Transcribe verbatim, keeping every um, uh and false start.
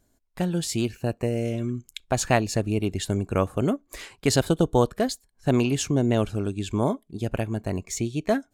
Καλώς ήρθατε. Πασχάλης Αυγερίδης στο μικρόφωνο και σε αυτό το podcast θα μιλήσουμε με ορθολογισμό για πράγματα ανεξήγητα,